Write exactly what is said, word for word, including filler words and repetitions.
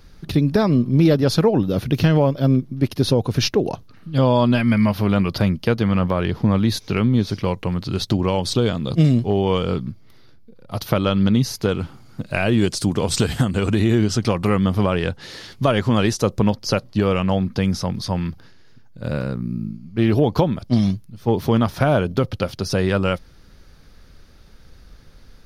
kring den medias roll där? För det kan ju vara en, en viktig sak att förstå. Ja, nej, men man får väl ändå tänka att jag menar, varje journalist drömmer ju såklart om det stora avslöjandet. Mm. Och eh, att fälla en minister är ju ett stort avslöjande, och det är ju såklart drömmen för varje, varje journalist att på något sätt göra någonting som, som eh, blir ihågkommet. Mm. Få, få en affär döpt efter sig eller